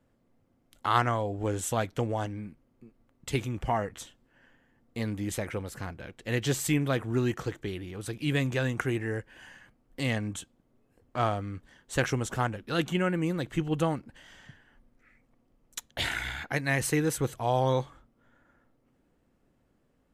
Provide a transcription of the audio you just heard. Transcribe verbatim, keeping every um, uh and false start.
Ano was like the one taking part in the sexual misconduct, and it just seemed like really clickbaity. It was like Evangelion creator and um sexual misconduct, like, you know what I mean? Like, people don't, and I say this with all